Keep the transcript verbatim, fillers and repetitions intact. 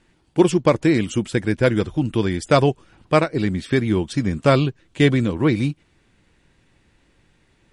Por su parte, el subsecretario adjunto de Estado para el Hemisferio Occidental, Kevin O'Reilly,